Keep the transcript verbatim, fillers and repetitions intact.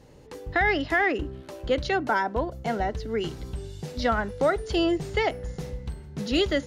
Hurry, hurry! Get your Bible and let's read. John fourteen six. Jesus